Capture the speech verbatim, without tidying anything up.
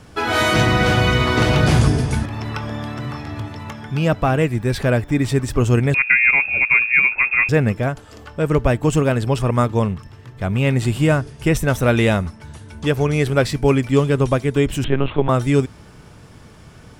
Μία απαραίτητες χαρακτήρισε τις προσωρινές Ζένεκα, ο Ευρωπαϊκός Οργανισμός Φαρμάκων. Καμία ανησυχία και στην Αυστραλία. Διαφωνίες μεταξύ πολιτιών για το πακέτο ύψους ένα κόμμα δύο